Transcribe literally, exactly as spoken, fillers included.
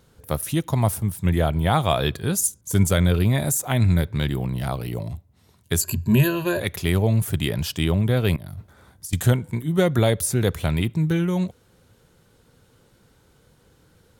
etwa vier Komma fünf Milliarden Jahre alt ist, sind seine Ringe erst hundert Millionen Jahre jung. Es gibt mehrere Erklärungen für die Entstehung der Ringe. Sie könnten Überbleibsel der Planetenbildung